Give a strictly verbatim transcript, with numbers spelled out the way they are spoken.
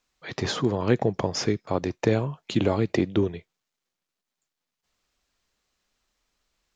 étaient souvent récompensés par des terres qui leur étaient données.